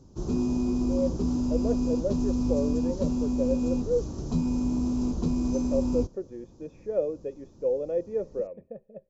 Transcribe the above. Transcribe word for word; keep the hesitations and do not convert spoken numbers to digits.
Unless, unless you're forwarding a percentage of the proceeds, which helps us produce this show that you stole an idea from.